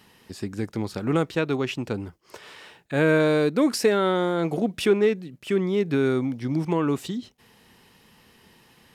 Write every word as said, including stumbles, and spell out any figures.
C'est exactement ça, l'Olympia de Washington. Euh, donc c'est un groupe pionnier, pionnier de, du mouvement Lo-Fi.